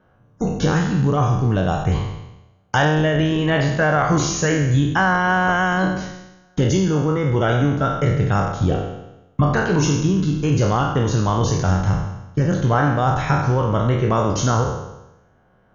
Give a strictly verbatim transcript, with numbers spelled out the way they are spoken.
वो क्या ही बुरा हुक्म लगाते हैं। अल्लज़ीना इज्तरहुस्सय्यिआत, कि जिन लोगों ने बुराइयों का इर्तिकाब किया। मक्का के मुशरिकीन की एक जमात ने मुसलमानों से कहा था कि अगर तुम्हारी बात हक हो और मरने के बाद उठना हो